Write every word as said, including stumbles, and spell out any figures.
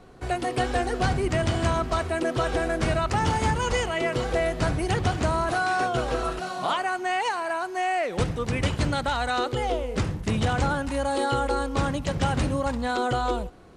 ഒത്തുപിടിക്കുന്നതാരാ തീയാടാൻ തിറയാടാൻ മാണിക്കക്കാവിനുറഞ്ഞാടാൻ